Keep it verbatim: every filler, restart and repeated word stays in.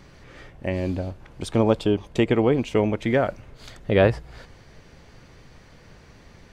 And uh, I'm just going to let you take it away and show them what you got. Hey guys.